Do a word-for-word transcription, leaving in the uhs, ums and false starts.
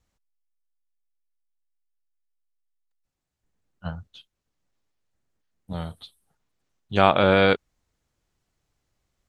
Evet. Evet. Ya, e,